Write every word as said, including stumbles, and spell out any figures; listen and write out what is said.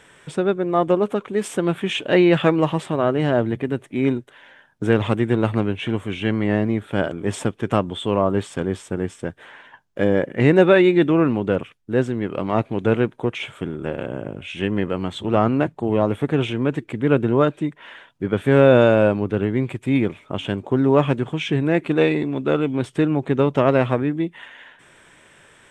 بسبب ان عضلاتك لسه ما فيش اي حمل حصل عليها قبل كده تقيل زي الحديد اللي احنا بنشيله في الجيم يعني، فلسه بتتعب بسرعة لسه لسه لسه. آه، هنا بقى يجي دور المدرب. لازم يبقى معاك مدرب كوتش في ال- آه، الجيم يبقى مسؤول عنك. وعلى فكرة الجيمات الكبيرة دلوقتي بيبقى فيها مدربين كتير، عشان كل واحد يخش هناك يلاقي مدرب مستلمه كده، وتعالى يا حبيبي